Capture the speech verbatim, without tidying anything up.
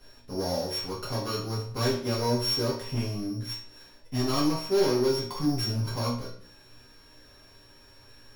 The walls were covered with bright yellow silk hangings, and on the floor was a crimson carpet.